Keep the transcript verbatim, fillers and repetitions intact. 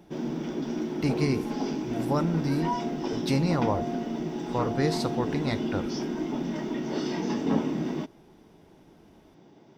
Tigay won the Genie Award for Best Supporting Actor.